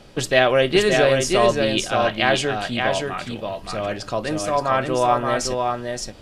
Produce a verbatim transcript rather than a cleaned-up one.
Was that what I did is I installed the uh, Azure Key Vault module. So I just called install module on this.